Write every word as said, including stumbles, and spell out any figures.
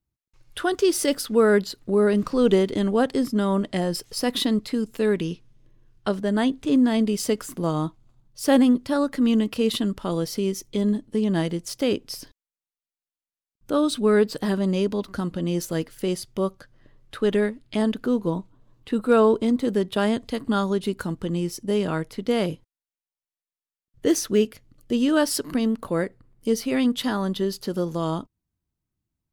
Twenty-six words were included in what is known as Section two thirty of the nineteen ninety-six law setting telecommunication policies in the United States. Those words have enabled companies like Facebook, Twitter, and Google to grow into the giant technology companies they are today. This week, the U S Supreme Court is hearing challenges to the law